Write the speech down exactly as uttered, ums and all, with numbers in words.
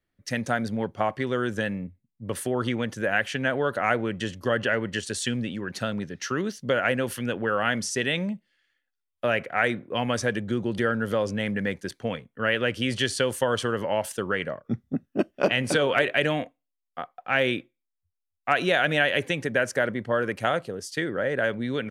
ten times more popular than before he went to the Action Network, I would just grudge. I would just assume that you were telling me the truth. But I know from that where I'm sitting, like I almost had to Google Darren Rovell's name to make this point, right? Like he's just so far sort of off the radar. And so I, I don't, I, I, yeah, I mean, I, I think that that's got to be part of the calculus too, right? I, we wouldn't